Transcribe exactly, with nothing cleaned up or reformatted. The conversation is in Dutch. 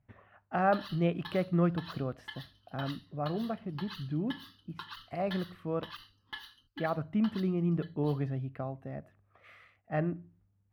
Um, nee, ik kijk nooit op grootste. Um, waarom dat je dit doet, is eigenlijk voor ja, de tintelingen in de ogen, zeg ik altijd. En